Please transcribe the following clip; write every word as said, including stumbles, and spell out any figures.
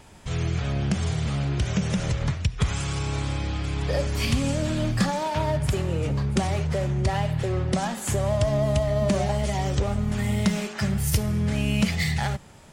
The pain cuts deep like a knife through my soul.